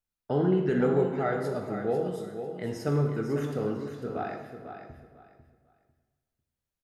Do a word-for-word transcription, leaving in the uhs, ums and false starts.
Only the lower parts of the walls and some of the roof tones survive.